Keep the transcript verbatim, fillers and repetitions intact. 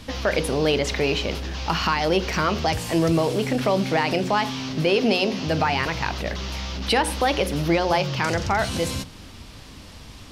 for its latest creation, a highly complex and remotely controlled dragonfly they've named the Bionocopter. Just like its real-life counterpart, this